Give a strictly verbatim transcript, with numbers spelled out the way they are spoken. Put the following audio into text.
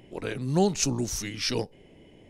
non sull'ufficio.